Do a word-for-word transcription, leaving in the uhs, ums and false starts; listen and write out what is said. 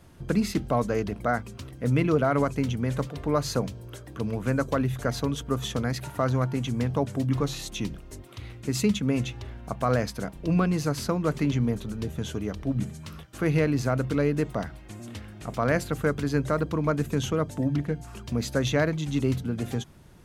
principal da Edepar é melhorar o atendimento à população, promovendo a qualificação dos profissionais que fazem o atendimento ao público assistido. Recentemente, a palestra Humanização do Atendimento da Defensoria Pública foi realizada pela Edepar. A palestra foi apresentada por uma defensora pública, uma estagiária de direito da Defensoria